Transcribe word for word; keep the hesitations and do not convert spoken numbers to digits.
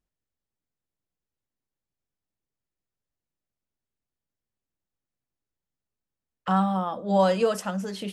啊，我有尝试去